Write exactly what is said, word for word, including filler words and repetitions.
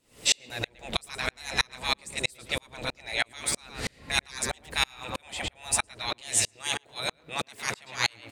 Și din punctul ăsta de vedere, într-adevăr, o chestie distructivă pentru tine. Eu vreau să transmit că, în primul și în primul rând, să te droghezi nu e cur, nu te face mai